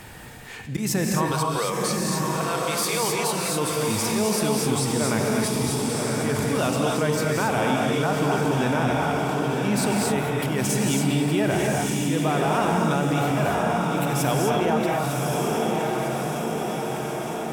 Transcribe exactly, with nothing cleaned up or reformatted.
Dice Thomas Brooks, la ambición hizo que los filisteos se opusieran a Cristo, que Judas lo traicionara y Pilato lo condenara, hizo que Gesem mintiera, que Balaam la dijera y que Saúl le atacara.